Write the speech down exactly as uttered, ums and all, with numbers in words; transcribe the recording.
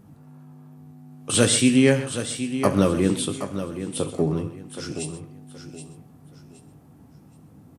Засилье обновленцев церковной жизни.